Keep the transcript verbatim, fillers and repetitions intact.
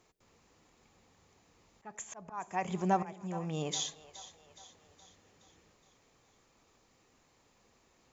Как собака ревновать не умеешь.